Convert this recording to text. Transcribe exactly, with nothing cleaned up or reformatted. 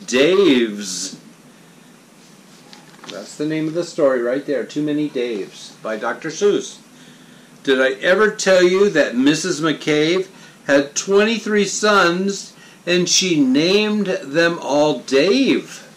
Daves. That's the name of the story right there. Too Many Daves by Doctor Seuss. Did I ever tell you that Missus McCabe had twenty-three sons and she named them all Dave?